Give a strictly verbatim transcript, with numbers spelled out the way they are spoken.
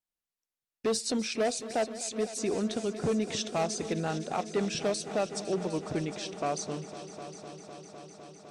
Bis zum Schlossplatz wird sie Untere Königstraße genannt, ab dem Schlossplatz Obere Königstraße.